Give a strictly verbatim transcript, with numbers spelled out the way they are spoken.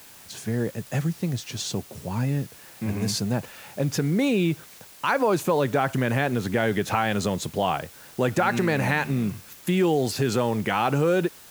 It's very, everything is just so quiet and mm-hmm. this and that. And to me, I've always felt like Doctor Manhattan is a guy who gets high on his own supply. Like Doctor Mm. Manhattan feels his own godhood.